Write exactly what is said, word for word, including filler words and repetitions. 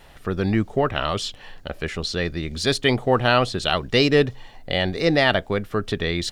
for the new courthouse. Officials say the existing courthouse is outdated and inadequate for today's